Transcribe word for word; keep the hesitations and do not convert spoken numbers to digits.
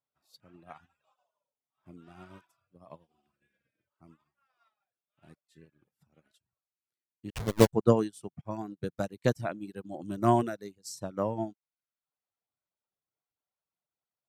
صل على محمد و آل محمد عجل فرج. انشاءالله خدای سبحان به برکت امیر مؤمنان علیه السلام